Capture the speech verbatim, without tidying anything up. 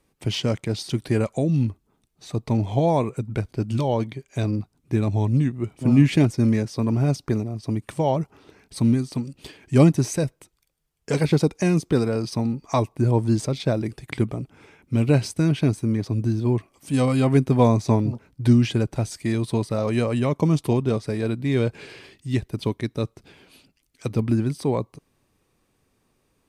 försöka strukturera om så att de har ett bättre lag än det de har nu. För mm. nu känns det mer som de här spelarna som är kvar. Som, som, jag har inte sett, jag kanske har sett en spelare som alltid har visat kärlek till klubben. Men resten känns det mer som divor. För jag, jag vill inte vara en sån mm. douche eller taskig och så. så här. Och jag, jag kommer stå där och säga det. Det är jättetråkigt att, att det har blivit så att